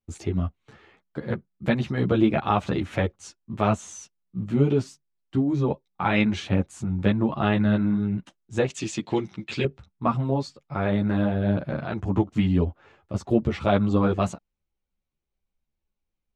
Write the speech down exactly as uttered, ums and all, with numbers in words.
das Thema. Äh, wenn ich mir überlege, After Effects, was würdest du so einschätzen, wenn du einen sechzig Sekunden Clip machen musst, eine, äh, ein Produktvideo, was grob beschreiben soll, was